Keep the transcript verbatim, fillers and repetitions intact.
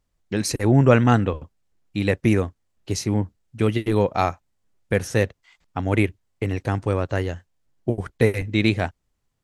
el segundo al mando y le pido que si u- yo llego a perder, a morir en el campo de batalla, usted dirija